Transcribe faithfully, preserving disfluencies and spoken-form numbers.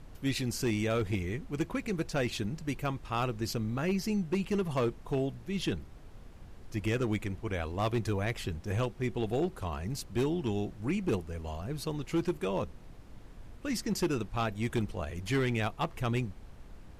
Vision C E O here with a quick invitation to become part of this amazing beacon of hope called Vision. Together we can put our love into action to help people of all kinds build or rebuild their lives on the truth of God. Please consider the part you can play during our upcoming